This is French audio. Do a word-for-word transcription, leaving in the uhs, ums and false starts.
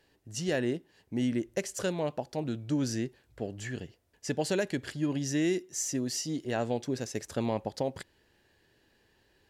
d'y aller, mais il est extrêmement important de doser pour durer. C'est pour cela que prioriser, c'est aussi et avant tout, et ça c'est extrêmement important,